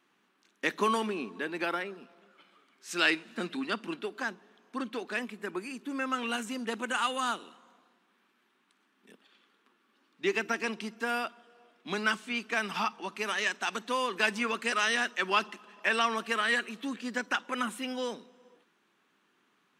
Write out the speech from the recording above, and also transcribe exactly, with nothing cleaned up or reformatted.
ekonomi dan negara ini. Selain tentunya peruntukan. Peruntukan kita bagi itu memang lazim daripada awal. Dia katakan kita menafikan hak wakil rakyat. Tak betul. Gaji wakil rakyat, allowance wakil rakyat itu kita tak pernah singgung.